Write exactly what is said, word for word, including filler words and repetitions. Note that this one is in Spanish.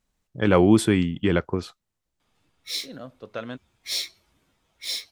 el abuso y, y el acoso. Sí, no, totalmente.